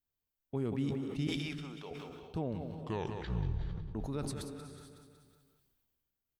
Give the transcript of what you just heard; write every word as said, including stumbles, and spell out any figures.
および ティーイー フードトーンろくがつふつか